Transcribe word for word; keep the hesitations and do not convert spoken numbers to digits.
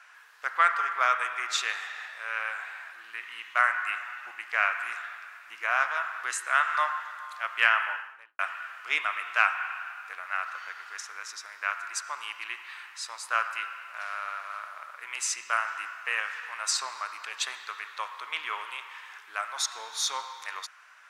Per quanto riguarda invece eh, le, i bandi pubblicati di gara, quest'anno abbiamo nella prima metà dell'annata, perché questi adesso sono i dati disponibili, sono stati eh, emessi i bandi per una somma di trecentoventotto milioni, l'anno scorso nello